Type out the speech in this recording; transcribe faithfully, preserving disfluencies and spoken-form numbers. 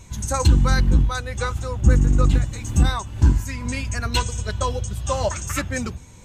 You talking about, cause my nigga, I'm still ripping up that H-Town. See me and I'm motherfucker throw up the store, sipping the